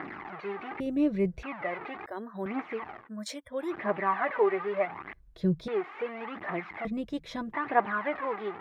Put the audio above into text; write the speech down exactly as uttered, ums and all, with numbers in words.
GDP में वृद्धि दर के कम होने से मुझे थोड़ी घबराहट हो रही है, क्योंकि इससे मेरी खर्च करने की क्षमता प्रभावित होगी।